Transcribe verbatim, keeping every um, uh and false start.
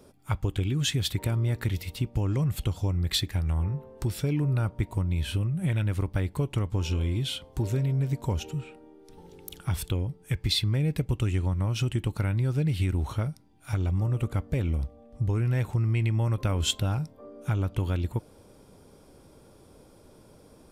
αποτελεί ουσιαστικά μια κριτική πολλών φτωχών Μεξικανών που θέλουν να απεικονίσουν έναν ευρωπαϊκό τρόπο ζωής που δεν είναι δικός τους. Αυτό επισημαίνεται από το γεγονός ότι το κρανίο δεν έχει ρούχα, αλλά μόνο το καπέλο. Μπορεί να έχουν μείνει μόνο τα οστά, αλλά το γαλλικό